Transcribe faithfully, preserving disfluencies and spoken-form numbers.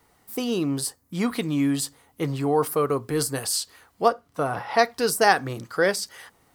themes you can use in your photo business. What the heck does that mean, Chris?